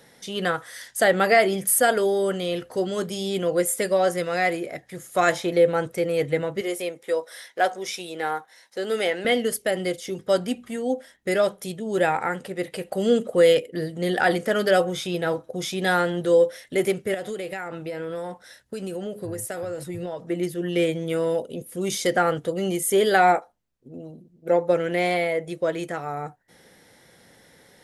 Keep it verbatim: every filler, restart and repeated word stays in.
cucina, sai, magari il salone, il comodino, queste cose magari è più facile mantenerle, ma per esempio la cucina, secondo me è meglio spenderci un po' di più, però ti dura anche perché comunque l- nel- all'interno della cucina, cucinando, le temperature cambiano, no? Quindi comunque Eh, questa cosa sui mobili, sul legno, influisce tanto, quindi se la mh, roba non è di qualità